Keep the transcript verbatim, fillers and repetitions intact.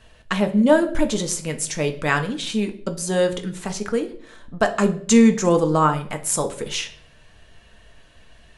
"I have no prejudice against trade brownie," she observed emphatically, "but I do draw the line at saltfish."